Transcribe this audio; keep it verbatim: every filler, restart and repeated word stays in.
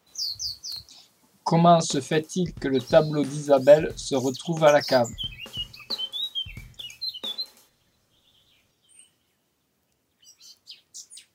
Comment se fait-il que le tableau d'Isabelle se retrouve à la cave?